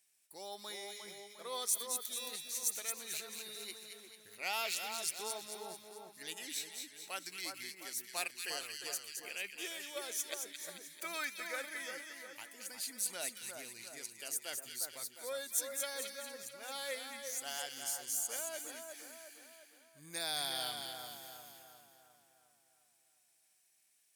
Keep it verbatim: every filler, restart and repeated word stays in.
Комы, родственники со стороны жены, граждане из дому, глядишь, подвигайте с портеру, дескать, скоробей, Вася, той до горы. А ты, значит, им знаки делаешь, дескать, оставьте успокоиться, граждане, знаем, сами с усами. Нам.